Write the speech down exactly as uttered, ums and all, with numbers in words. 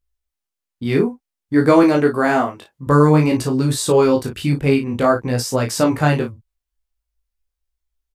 You? You're going underground, burrowing into loose soil to pupate in darkness like some kind of